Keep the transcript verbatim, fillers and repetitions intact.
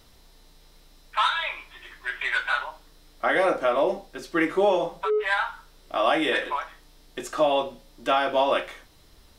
Fine. Did you receive a pedal? I got a pedal. It's pretty cool. Yeah. I like it. It's called Diabolic.